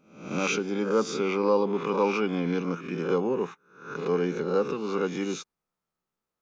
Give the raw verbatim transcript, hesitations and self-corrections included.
Наша делегация желала бы продолжения мирных переговоров, которые когда-то возродились